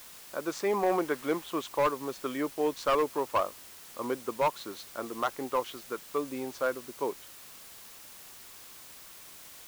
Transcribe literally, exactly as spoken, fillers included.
At the same moment, a glimpse was caught of Mister Leopold's sallow profile amid the boxes and the macintoshes that filled the inside of the coach.